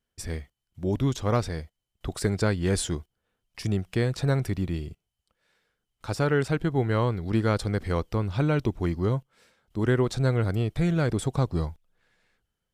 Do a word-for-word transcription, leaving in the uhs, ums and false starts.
세 모두 절하세 독생자 예수 주님께 찬양 드리리. 가사를 살펴보면 우리가 전에 배웠던 할랄도 보이고요. 노래로 찬양을 하니 테일라에도 속하고요.